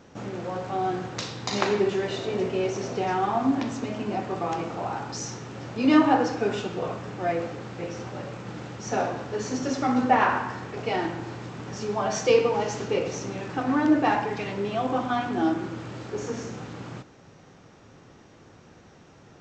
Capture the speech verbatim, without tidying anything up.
We work on maybe the drishti, the gaze is down, and it's making the upper body collapse. You know how this pose should look, right, basically. So this is just from the back, again, because you want to stabilize the base. You're going to come around the back, you're going to kneel behind them. This is